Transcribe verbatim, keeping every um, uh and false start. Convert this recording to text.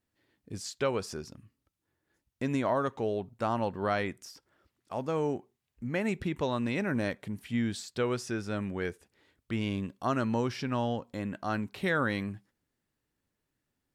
is Stoicism. In the article, Donald writes, although many people on the internet confuse Stoicism with being unemotional and uncaring,